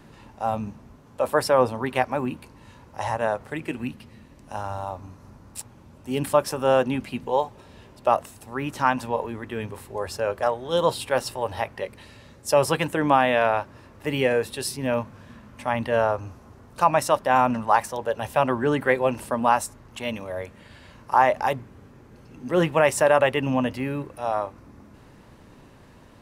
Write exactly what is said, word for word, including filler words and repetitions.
Um, but first I was going to recap my week. I had a pretty good week. Um, the influx of the new people is about three times what we were doing before, so it got a little stressful and hectic. So I was looking through my uh, videos, just, you know, trying to um, calm myself down and relax a little bit, and I found a really great one from last January. I, I really, what I set out I didn't want to do, uh,